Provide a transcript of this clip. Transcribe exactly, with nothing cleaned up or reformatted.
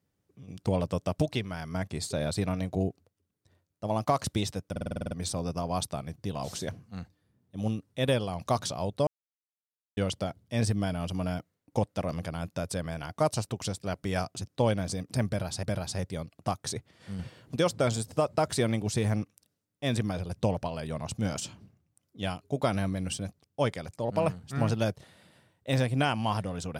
tuolla tota Pukinmäen mäkissä ja siinä on niinku tavallaan kaksi pistettä, missä otetaan vastaan niitä tilauksia. Mm. Ja mun edellä on kaksi autoa, joista ensimmäinen on semmoinen kottero, mikä näyttää, että se menee katsastuksesta läpi ja sitten toinen sen perässä, perässä heti on taksi. Mm. Mutta jostain syystä ta- taksi on niinku siihen ensimmäiselle tolpalle jonossa myös. Ja kukaan ei ole mennyt sinne oikealle tolpalle. Mm. Sitten mm. mä oon silleen, että ensinnäkin näen mahdollisuuden,